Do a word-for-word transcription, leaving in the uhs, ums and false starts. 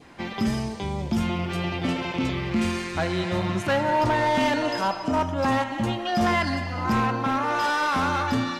ไอ้หนุ่มเซลแมนขับรถแล่นวิ่งเล่นผ่านมา